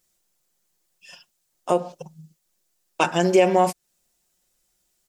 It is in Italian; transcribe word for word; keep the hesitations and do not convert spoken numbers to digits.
Ok, ma andiamo a